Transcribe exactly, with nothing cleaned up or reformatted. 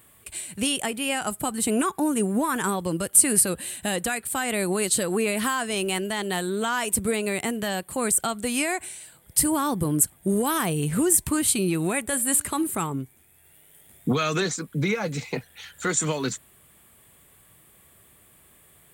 the idea of publishing not only one album but two, so uh, Dark Fighter, which uh, we are having, and then a Lightbringer in the course of the year. Two albums. Why? Who's pushing you? Where does this come from? Well, this the idea. First of all, it's